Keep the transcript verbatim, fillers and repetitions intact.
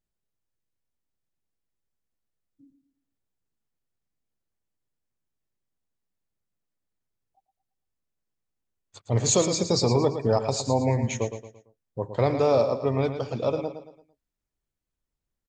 انا في سؤال نسيت اساله لك، حاسس ان هو مهم شويه. هو الكلام ده قبل ما نذبح الارنب